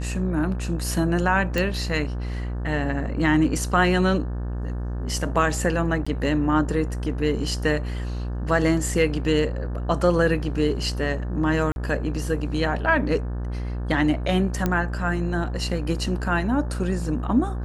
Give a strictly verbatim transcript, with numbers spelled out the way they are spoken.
Düşünmüyorum çünkü senelerdir şey e, yani İspanya'nın işte Barcelona gibi, Madrid gibi, işte Valencia gibi, adaları gibi, işte Mallorca, Ibiza gibi yerler de yani en temel kaynağı şey geçim kaynağı turizm ama